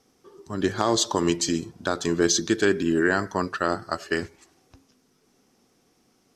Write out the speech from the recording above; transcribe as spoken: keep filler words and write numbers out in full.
on the House committee that investigated the Iran-Contra affair.